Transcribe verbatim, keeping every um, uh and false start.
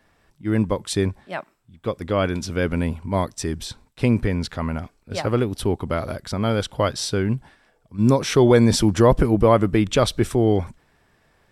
You're in boxing. Yep. You've got the guidance of Ebony, Mark Tibbs. Kingpin's coming up. Let's yep. have a little talk about that because I know that's quite soon. I'm not sure when this will drop. It will either be just before